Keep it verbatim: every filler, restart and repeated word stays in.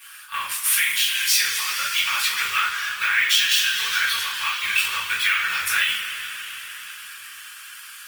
啊废止宪法的第八修正案来支持堕胎合法化，因为说到本地人很难在意。